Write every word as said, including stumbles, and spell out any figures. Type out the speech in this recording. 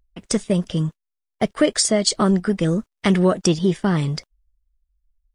back to thinking. A quick search on Google, and what did he find?